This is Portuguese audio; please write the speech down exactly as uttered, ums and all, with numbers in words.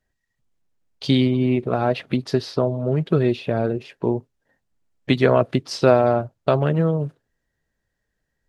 que lá as pizzas são muito recheadas. Tipo, pedir uma pizza tamanho.